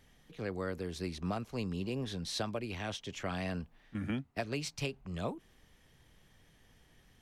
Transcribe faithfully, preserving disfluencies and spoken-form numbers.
Where there's these monthly meetings and somebody has to try and mm-hmm. at least take note?